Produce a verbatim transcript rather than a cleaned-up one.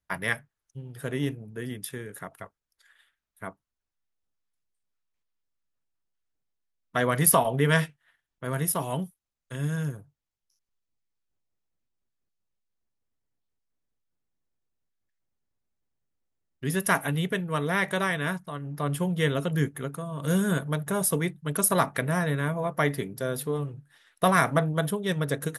อันเนี้ยอืมเคยได้ยินได้ยินชื่อครับครับครับไปวันที่สองดีไหมไปวันที่สองเออหรือจะจัดอันนี้เป็นวันแรกก็ได้นะตอนตอนช่วงเย็นแล้วก็ดึกแล้วก็เออมันก็สวิตช์มันก็สลับกันได้เลยนะเพราะว่าไปถึงจะช่วงตลาดมันมันช่วงเย็นมันจะคึก